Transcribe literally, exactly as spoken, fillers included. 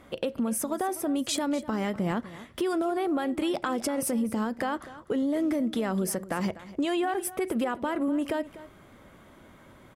एक मसौदा समीक्षा में पाया गया कि उन्होंने मंत्री आचार संहिता का उल्लंघन किया हो सकता है। न्यूयॉर्क स्थित व्यापार भूमि का